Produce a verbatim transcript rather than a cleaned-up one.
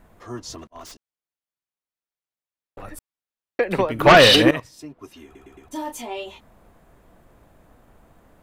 Heard some of the bosses. Keeping quiet, eh? Sync with you. Date.